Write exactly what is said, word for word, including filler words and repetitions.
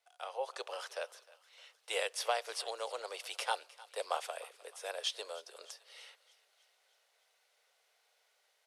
hochgebracht hat, der zweifelsohne unheimlich viel kann, der Maffay, mit seiner Stimme und, und